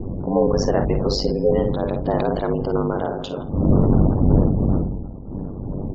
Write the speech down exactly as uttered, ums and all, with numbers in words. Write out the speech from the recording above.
Comunque sarebbe possibile entrare a terra tramite una maraggia.